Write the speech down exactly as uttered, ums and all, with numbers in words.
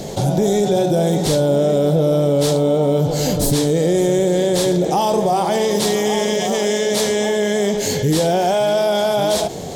لديك في الأربعين يا